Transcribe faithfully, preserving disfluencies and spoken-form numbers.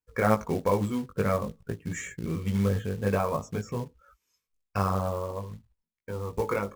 krátkou pauzu, která teď už víme, že nedává smysl. A pokrát,